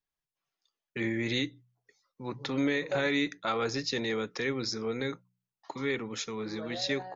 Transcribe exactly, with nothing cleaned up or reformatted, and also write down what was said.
Ibi biri butume hari abazikeneye batari buzibone kubera ubushobozi buke